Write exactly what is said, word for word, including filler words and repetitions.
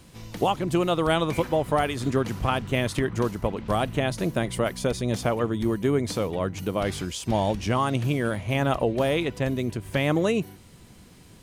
Welcome to another round of the Football Fridays in Georgia podcast here at Georgia Public Broadcasting. Thanks for accessing us however you are doing so, large device or small. John here, Hannah away, attending to family.